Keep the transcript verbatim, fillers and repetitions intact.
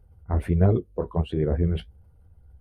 Al final, por consideraciones